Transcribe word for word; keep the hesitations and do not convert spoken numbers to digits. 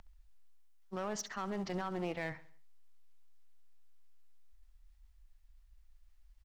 Lowest common denominator.